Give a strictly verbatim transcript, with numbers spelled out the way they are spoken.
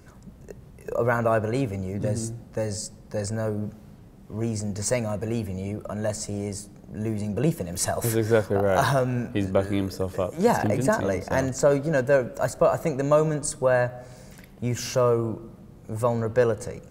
around I Believe in You, there's, mm-hmm. there's, there's no reason to sing I Believe in You unless he is losing belief in himself. That's exactly right. Um, He's backing himself up. Yeah, exactly. Himself. And so, you know, there, I, suppose, I think the moments where you show vulnerability